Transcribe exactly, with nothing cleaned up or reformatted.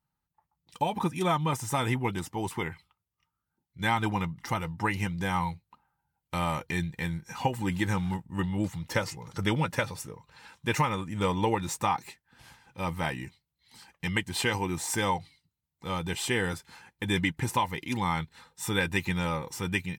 All because Elon Musk decided he wanted to expose Twitter. Now they want to try to bring him down uh, and, and hopefully get him removed from Tesla. Because they want Tesla still. They're trying to, you know, lower the stock uh, value and make the shareholders sell uh, their shares and then be pissed off at Elon so that they can, uh, so that they can